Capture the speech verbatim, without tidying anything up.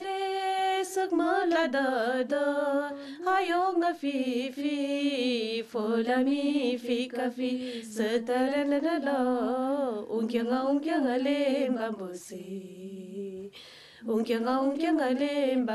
Sagmala da da, hayong na fi fi, fola mi fi ka fi, setara na na la, ungyanga ungyanga le mbambose, ungyanga ungyanga le mbambose.